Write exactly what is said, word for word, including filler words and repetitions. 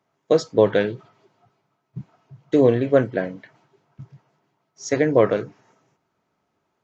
First bottle to only one plant. Second bottle